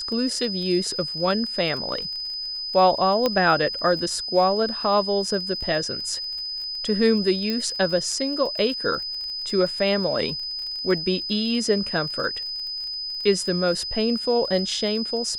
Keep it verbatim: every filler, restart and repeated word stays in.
exclusive use of one family, while all about it are the squalid hovels of the peasants, to whom the use of a single acre to a family would be ease and comfort, is the most painful and shameful